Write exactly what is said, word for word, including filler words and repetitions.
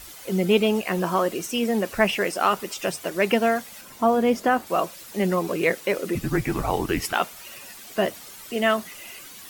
in the knitting and the holiday season. The pressure is off. It's just the regular holiday stuff. Well, in a normal year, it would be the regular holiday stuff. But, you know,